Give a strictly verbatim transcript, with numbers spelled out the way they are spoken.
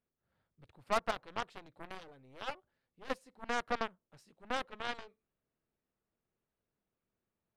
בתקופת ההקמה, כשאני קונה על הנייר, יש סיכוני הקמה. הסיכוני הקמה הם